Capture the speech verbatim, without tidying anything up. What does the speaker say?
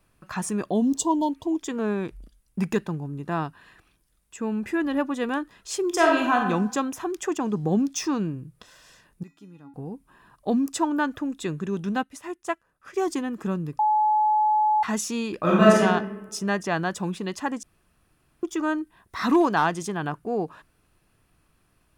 가슴에 엄청난 통증을 느꼈던 겁니다. 좀 표현을 해보자면 심장이 한 영 점 삼 초 정도 멈춘 느낌이라고. 엄청난 통증, 그리고 눈앞이 살짝 흐려지는 그런 느낌. 다시 얼마 지나, 지나지 않아 정신을 차리지. 통증은 바로 나아지진 않았고